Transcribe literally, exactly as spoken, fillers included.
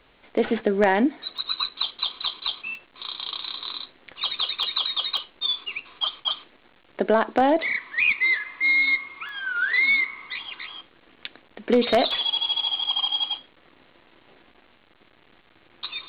This is the wren. The blackbird. The blue tit.